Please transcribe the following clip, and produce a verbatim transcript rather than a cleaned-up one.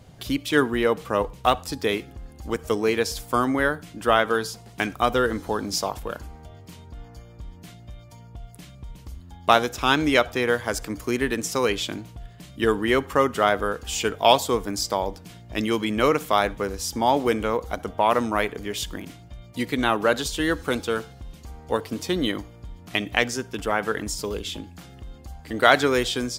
keeps your Rio Pro up to date with the latest firmware, drivers, and other important software. By the time the updater has completed installation, your Rio Pro driver should also have installed, and you'll be notified with a small window at the bottom right of your screen. You can now register your printer, or continue and exit the driver installation. Congratulations,